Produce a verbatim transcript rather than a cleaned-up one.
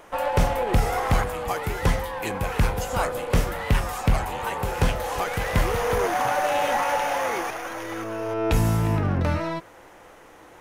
Party, party, in the house. Party, party, party, party.